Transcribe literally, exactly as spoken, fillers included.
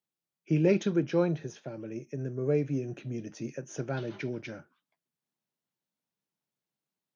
He later rejoined his family in the Moravian community at Savannah, Georgia.